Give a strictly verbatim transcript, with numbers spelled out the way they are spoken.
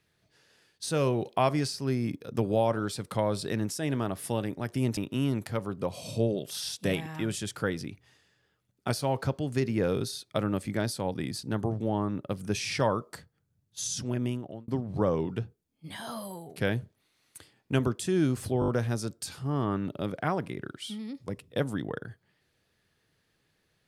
So obviously the waters have caused an insane amount of flooding. Like the Ian covered the whole state. Yeah. It was just crazy. I saw a couple videos. I don't know if you guys saw these. Number one, of the shark swimming on the road. No. Okay. Number two, Florida has a ton of alligators, mm-hmm. like everywhere.